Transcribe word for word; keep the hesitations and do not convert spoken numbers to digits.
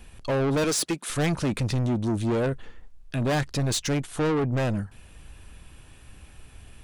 Oh, let us speak frankly, continued Louvieres, and act in a straightforward manner.